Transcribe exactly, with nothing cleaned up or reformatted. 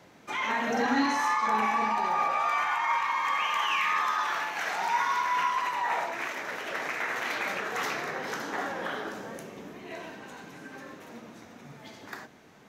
Academics, Jonathan Elliott.